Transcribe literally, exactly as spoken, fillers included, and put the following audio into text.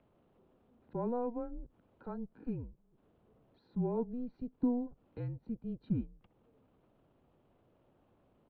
Fjallraven Kanking, Suabicito and City Chain.